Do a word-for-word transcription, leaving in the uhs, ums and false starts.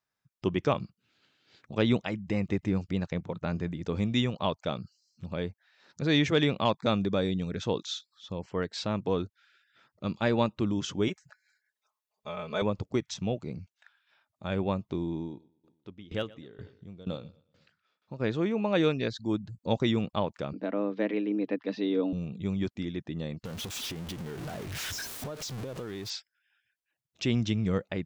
to become. Okay, yung identity yung pinaka-importante dito, hindi yung outcome. Okay? Kasi usually yung outcome, di ba, yun yung results. So, for example, um, I want to lose weight. Um, I want to quit smoking. I want to to be healthier. Yung ganon. Okay, so yung mga yun, yes, good. Okay yung outcome. Pero very limited kasi yung yung utility niya in terms of changing your life. What's better is changing your